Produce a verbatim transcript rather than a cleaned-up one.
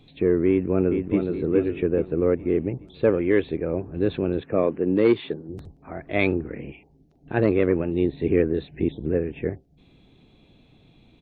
to read one of the pieces of literature that the Lord gave me several years ago. This one is called The Nations Are Angry. I think everyone needs to hear this piece of literature.